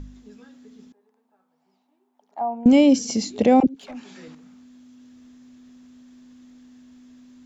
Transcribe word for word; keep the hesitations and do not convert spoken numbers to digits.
а у меня есть сестренки